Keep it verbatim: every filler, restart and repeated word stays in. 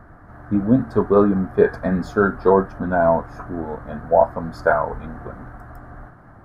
He went to William Pitt and Sir George Monau School in Walthamstow, England.